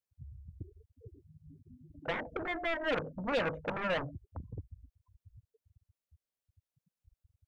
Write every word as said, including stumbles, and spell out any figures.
Как тебе зовут, девочка моя?